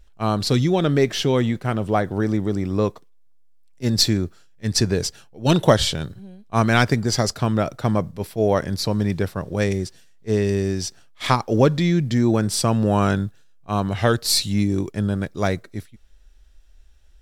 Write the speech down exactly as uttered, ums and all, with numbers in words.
Um, so you want to make sure you kind of like really, really look into into this. One question, mm-hmm. um, and I think this has come up, come up before in so many different ways, is how what do you do when someone um, hurts you and then like if you